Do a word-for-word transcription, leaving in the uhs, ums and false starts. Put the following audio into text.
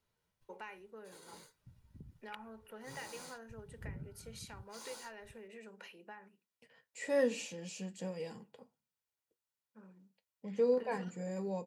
我爸一个人了。然后昨天打电话的时候，就感觉其实小猫对他来说也是一种陪伴力。确实是这样的。嗯，我就感觉我